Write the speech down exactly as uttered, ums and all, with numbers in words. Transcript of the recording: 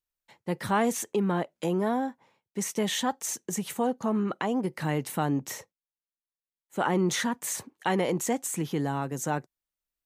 Der Kreis immer enger, bis der Schatz sich vollkommen eingekeilt fand. Für einen Schatz eine entsetzliche Lage, sagt